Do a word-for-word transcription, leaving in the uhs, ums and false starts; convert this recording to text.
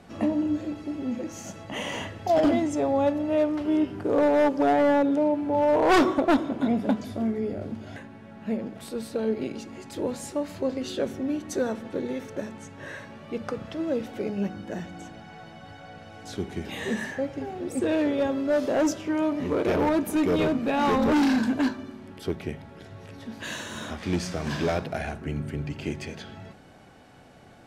I say one every go why no more. I'm sorry. I'm, I am so sorry. It was so foolish of me to have believed that you could do a thing like that. It's okay. It's okay. I'm sorry, I'm not that strong, but I want to kneel down. It's okay. At least I'm glad I have been vindicated.